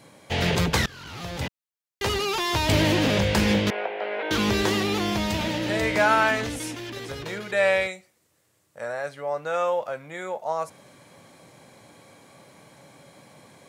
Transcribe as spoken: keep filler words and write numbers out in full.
Hey guys, it's a new day, and as you all know, a new awesome